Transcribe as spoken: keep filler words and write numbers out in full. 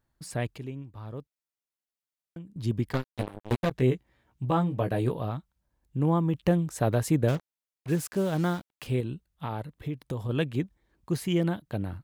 ᱥᱟᱭᱠᱞᱤᱝ ᱵᱷᱟᱨᱚᱛ ᱨᱮᱭᱟᱜ ᱢᱤᱫᱴᱟᱝ ᱡᱤᱵᱤᱠᱟ ᱞᱮᱠᱟᱛᱮ ᱵᱟᱝ ᱵᱟᱰᱟᱭᱚᱜᱼᱟ, ᱱᱚᱶᱟ ᱢᱤᱫᱴᱟᱝ ᱥᱟᱫᱟᱥᱤᱫᱟᱹ, ᱨᱟᱹᱥᱠᱟᱹ ᱟᱱᱟᱜ ᱠᱷᱮᱞ ᱟᱨ ᱯᱷᱤᱴ ᱫᱚᱦᱚ ᱞᱟᱹᱜᱤᱫ ᱠᱩᱥᱤᱭᱟᱱᱟᱜ ᱠᱟᱱᱟ ᱾